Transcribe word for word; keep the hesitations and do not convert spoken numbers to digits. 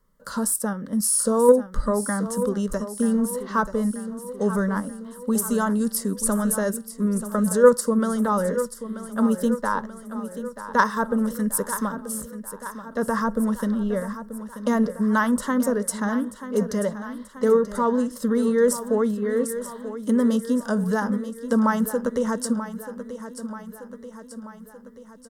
accustomed and so programmed so to believe that things happen things overnight. Happen we overnight. see on YouTube, someone says mm, from zero to a million dollars, and we think that that happened within six months, that that happened within a year. And nine times out of ten, it didn't. There were probably three years, four years in the making of them, the mindset that they had to mindset that they had to mindset that they had to mindset that they had to